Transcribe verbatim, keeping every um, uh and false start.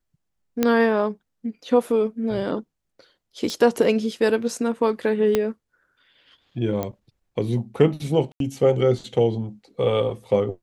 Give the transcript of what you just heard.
Naja, ich hoffe, Ja. naja. Ich, ich dachte eigentlich, ich werde ein bisschen erfolgreicher hier. Ja, also du könntest noch die zweiunddreißigtausend äh, Frage